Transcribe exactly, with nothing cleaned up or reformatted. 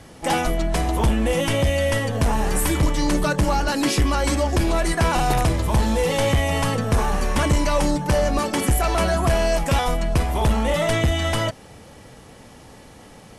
Vomela sikuti ukatwala nishimairo umwalira Vomela maninga upema uzisamale weka Vomela